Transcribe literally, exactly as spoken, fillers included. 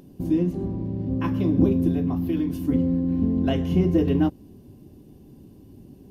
Is I can't wait to let my feelings free, like kids that did not